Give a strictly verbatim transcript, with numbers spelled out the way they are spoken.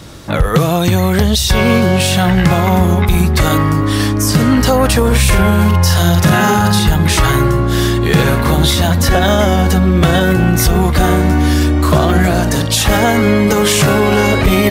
若有人欣赏某一段，参透就是他的江山。月光下他的满足感，狂热的颤抖输了一